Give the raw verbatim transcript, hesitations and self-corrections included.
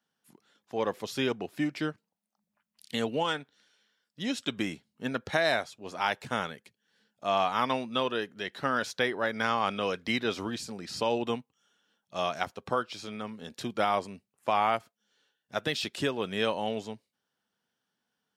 for the foreseeable future. And one used to be in the past was iconic. Uh, I don't know the, the current state right now. I know Adidas recently sold them uh, after purchasing them in two thousand five. I think Shaquille O'Neal owns them.